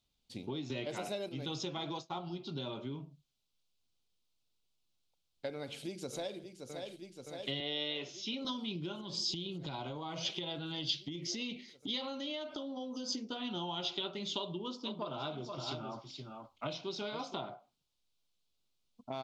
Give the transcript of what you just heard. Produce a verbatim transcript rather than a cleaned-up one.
Sim. Pois é, Essa cara. Então você vai gostar muito dela, viu? É no Netflix, a série? Netflix, a série? Netflix, a série? É, se não me engano, sim, cara. Eu acho que é da Netflix e, e ela nem é tão longa assim também, não. Acho que ela tem só duas temporadas, por sinal. Acho que você vai gostar. Ah,